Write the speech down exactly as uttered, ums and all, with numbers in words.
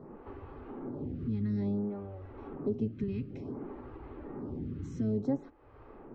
yan na nga yung i-click. So just